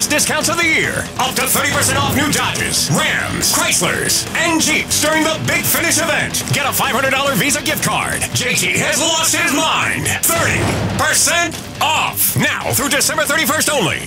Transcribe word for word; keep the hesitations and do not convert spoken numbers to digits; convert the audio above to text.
Discounts of the year. Up to thirty percent off new Dodges, Rams, Chryslers, and Jeeps during the Big Finish event. Get a five hundred dollar Visa gift card. J T has lost his mind. thirty percent off. Now through December thirty-first only.